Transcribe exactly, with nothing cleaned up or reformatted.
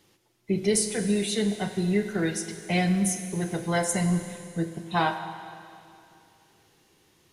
The distribution of the Eucharist ends with a blessing with the Pop.